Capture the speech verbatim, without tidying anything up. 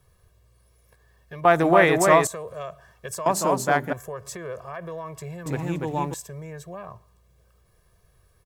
And by the and way, by the it's, way also, uh, it's also it's also back and forth too. I belong to him, but he belongs to me as well.